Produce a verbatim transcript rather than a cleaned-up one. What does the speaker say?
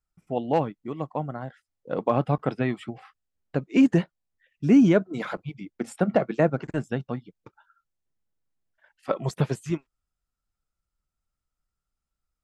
والله يقول لك اه ما انا عارف، يبقى هات هكر زيه وشوف. طب ايه ده؟ ليه يا ابني يا حبيبي بتستمتع باللعبه كده ازاي طيب؟ فمستفزين.